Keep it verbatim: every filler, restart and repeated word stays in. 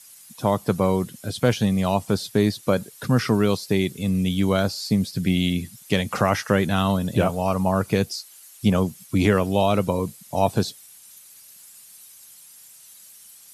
talked about, especially in the office space, but commercial real estate in the U S seems to be getting crushed right now in, in yeah. a lot of markets. You know, we hear a lot about office